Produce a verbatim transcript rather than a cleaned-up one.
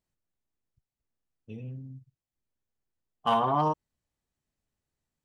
えー、あ